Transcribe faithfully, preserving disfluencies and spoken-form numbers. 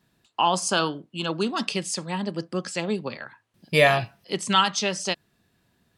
Also, you know, we want kids surrounded with books everywhere. Yeah. It's not just a